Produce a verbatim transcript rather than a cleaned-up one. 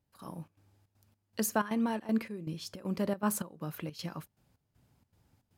Frau. Es war einmal ein König, der unter der Wasseroberfläche auf